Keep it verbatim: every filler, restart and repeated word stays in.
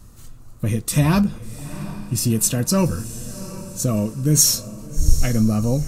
If I hit tab, you see it starts over. So this item level